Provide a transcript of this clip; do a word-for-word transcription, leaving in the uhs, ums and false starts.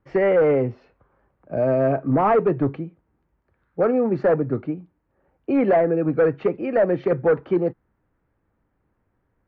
says, my beduki. What do you mean when we say beduki? Elam, and then we've got to check Elam and Shebot Kinet.